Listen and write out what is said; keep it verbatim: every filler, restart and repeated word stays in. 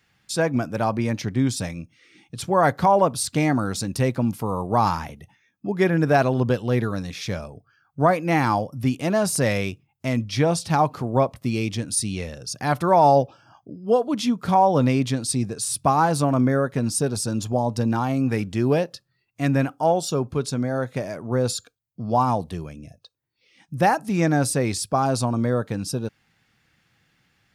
segment that I'll be introducing. It's where I call up scammers and take them for a ride. We'll get into that a little bit later in the show. Right now, the N S A and just how corrupt the agency is. After all, what would you call an agency that spies on American citizens while denying they do it, and then also puts America at risk while doing it? That the N S A spies on American citizens